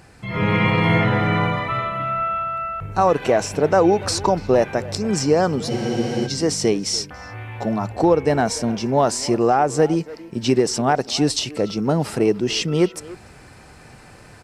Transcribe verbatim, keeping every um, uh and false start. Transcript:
A orquestra da U X completa quinze anos em dois mil e dezesseis, com a coordenação de Moacir Lázari e direção artística de Manfredo Schmidt.